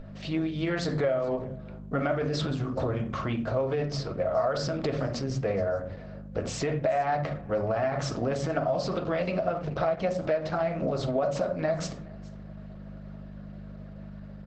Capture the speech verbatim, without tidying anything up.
A few years ago, remember this was recorded pre-COVID, so there are some differences there. But sit back, relax, listen. Also, the branding of the podcast at that time was What's Up Next?